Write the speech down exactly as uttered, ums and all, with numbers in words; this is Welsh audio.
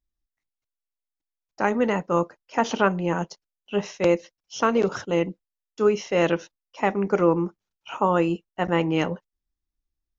Daewynebog, Cellraniad, Ruffydd, Llanuwchlyn, Dwyffurf, Cefn Grwm, Rhoi, Efengyl.